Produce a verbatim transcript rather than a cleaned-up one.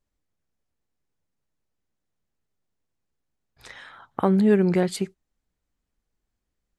Anlıyorum gerçek.